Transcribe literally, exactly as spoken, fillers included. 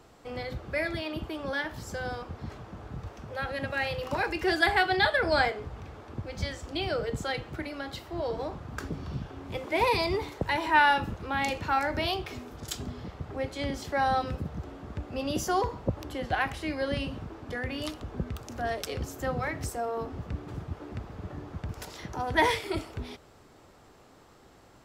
And there's barely anything left, so I'm not gonna buy any more because I have another one, which is new. It's like pretty much full. And then I have my power bank, which is from Miniso, which is actually really dirty, but it still works, so all that.